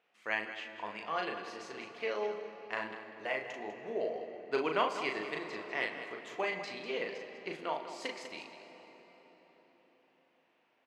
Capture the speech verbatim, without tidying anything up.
French on the island of Sicily killed and led to a war that would not see a definitive end for twenty years, if not sixty.